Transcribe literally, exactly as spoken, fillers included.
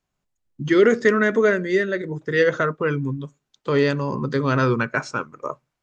Yo creo que estoy en una época de mi vida en la que me gustaría viajar por el mundo. Todavía no, no tengo ganas de una casa, en verdad.